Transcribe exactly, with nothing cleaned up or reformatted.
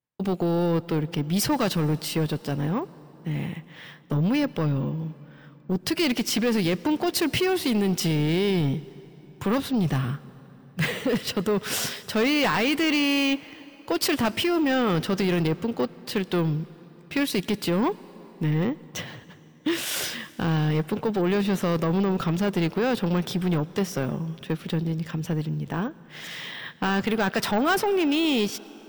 보고 또 이렇게 미소가 절로 지어졌잖아요. 네, 너무 예뻐요. 어떻게 이렇게 집에서 예쁜 꽃을 피울 수 있는지 부럽습니다. 저도 저희 아이들이 꽃을 다 피우면 저도 이런 예쁜 꽃을 좀 피울 수 있겠죠? 네. 아, 예쁜 꽃 올려주셔서 너무너무 감사드리고요. 정말 기분이 업됐어요. 조이풀 전진이 감사드립니다. 아, 그리고 아까 정하송 님이